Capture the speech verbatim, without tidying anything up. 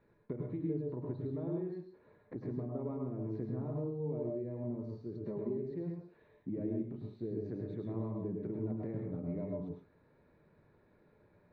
perfiles profesionales que se mandaban al Senado, había unas este, audiencias y ahí pues, se seleccionaban de entre una terna, digamos.